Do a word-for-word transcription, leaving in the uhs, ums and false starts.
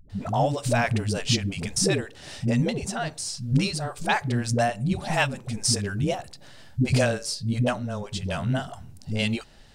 all the factors that should be considered. And many times, these are factors that you haven't considered yet because you don't know what you don't know. And you